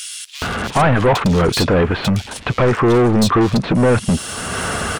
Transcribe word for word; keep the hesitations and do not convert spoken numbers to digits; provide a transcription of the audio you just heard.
I have often wrote to Davison to pay for all the improvements at Merton.